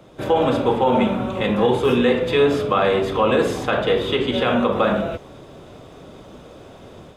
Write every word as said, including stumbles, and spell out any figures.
Performers performing and also lectures by scholars such as Sheikh Hisham Kabbani.